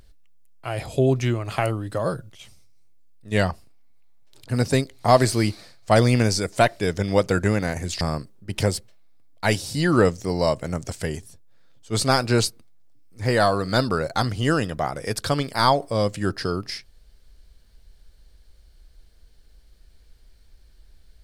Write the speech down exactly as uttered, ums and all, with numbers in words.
I hold you in high regards. Yeah. And I think, obviously, Philemon is effective in what they're doing at his um, because I hear of the love and of the faith. So it's not just, hey, I remember it. I'm hearing about it. It's coming out of your church.